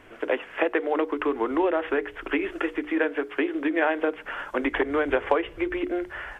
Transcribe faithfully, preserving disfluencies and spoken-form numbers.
vielleicht fette Monokulturen, wo nur das wächst, riesen Pestizideinsatz, riesen Düngeeinsatz und die können nur in sehr feuchten Gebieten